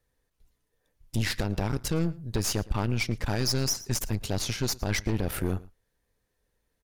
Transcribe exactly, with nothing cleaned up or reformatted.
Die Standarte des japanischen Kaisers ist ein klassisches Beispiel dafür.